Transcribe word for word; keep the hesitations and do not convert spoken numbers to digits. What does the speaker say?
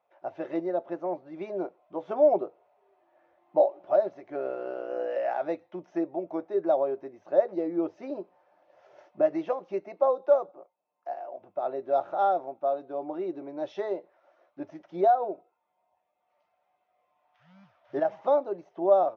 à faire régner la présence divine dans ce monde. Bon, le problème, c'est que avec tous ces bons côtés de la royauté d'Israël, il y a eu aussi bah, des gens qui n'étaient pas au top. Euh, on peut parler de Achav, on peut parler de Omri, de Ménaché, de Tzidkiyahu. La fin de l'histoire